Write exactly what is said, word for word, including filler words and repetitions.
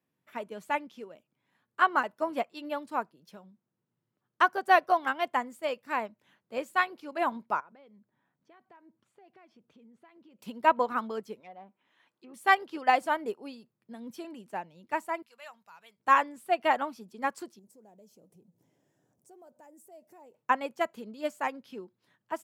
害着散 Q 的，啊嘛讲是应用错技枪，啊，搁再讲人个陈世凯伫散 Q 要互罢免，这陈世凯是停散 Q 停甲无项无情的咧，由散 Q 来选立委，两千二十年，甲散 Q 要互罢免，陈世凯拢是真正出钱出力咧相挺。这么陈世凯安尼才停你个散 Q， 啊